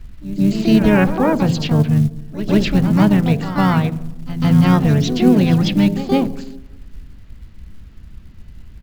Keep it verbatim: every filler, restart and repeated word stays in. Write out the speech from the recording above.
You see, there are four of us children, which with mother makes five, and now there is Julia, which makes six.